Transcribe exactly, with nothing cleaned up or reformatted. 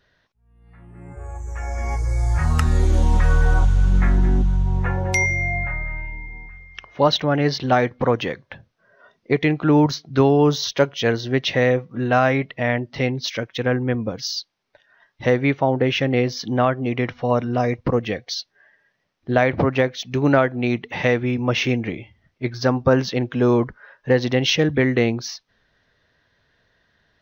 First one is light project. It includes those structures which have light and thin structural members. Heavy foundation is not needed for light projects. Light projects do not need heavy machinery. Examples include residential buildings,